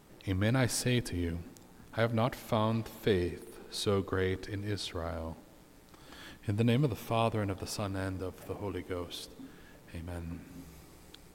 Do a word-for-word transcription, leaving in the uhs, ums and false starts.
Amen, I say to you, I have not found faith so great in Israel. In the name of the Father, and of the Son, and of the Holy Ghost. Amen.